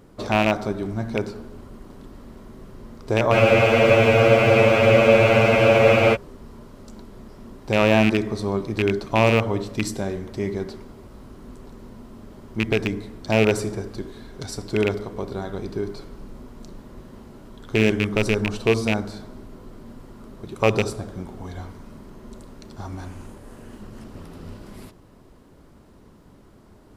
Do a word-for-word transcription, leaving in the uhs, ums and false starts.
Hálát adjunk neked, te, aj- te ajándékozol időt arra, hogy tiszteljünk téged. Mi pedig elveszítettük ezt a tőled kapott drága időt. Könyörgünk azért most hozzád, hogy add azt nekünk újra. Amen.